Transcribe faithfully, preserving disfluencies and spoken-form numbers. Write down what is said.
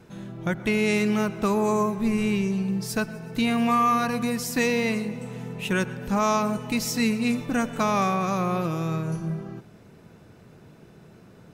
हटे न तो भी सत्य मार्ग से श्रद्धा किसी प्रकार।